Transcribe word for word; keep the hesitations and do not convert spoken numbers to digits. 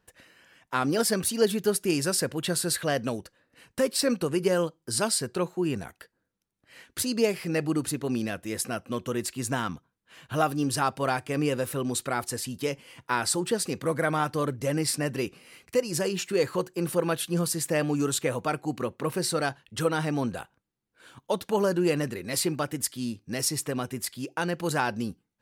A měl jsem příležitost jej zase po čase shlédnout. Teď jsem to viděl zase trochu jinak. Příběh nebudu připomínat, je snad notoricky znám. Hlavním záporákem je ve filmu správce sítě a současně programátor Dennis Nedry, který zajišťuje chod informačního systému Jurského parku pro profesora Johna Hammonda. Od pohledu je Nedry nesympatický, nesystematický a nepořádný.